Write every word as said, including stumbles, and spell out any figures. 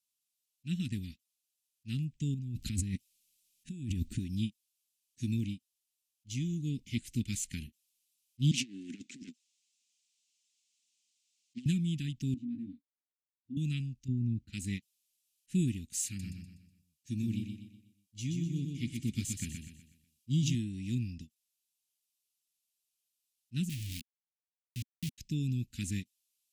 那覇では、南東の風、風力に、曇り、じゅうごヘクトパスカル、にじゅうろくど。南大東島では、東南東の風、風力さん、曇り、じゅうごヘクトパスカル、にじゅうよんど。なぜなら、北東の風、